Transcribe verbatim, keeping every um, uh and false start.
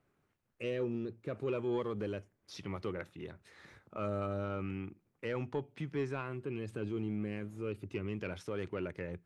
è un capolavoro della cinematografia. Um, è un po' più pesante nelle stagioni in mezzo, effettivamente la storia è quella che è